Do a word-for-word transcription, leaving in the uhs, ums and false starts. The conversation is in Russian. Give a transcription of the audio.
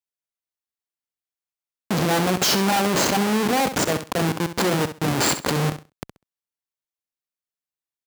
Я начинаю сомневаться в компетентности.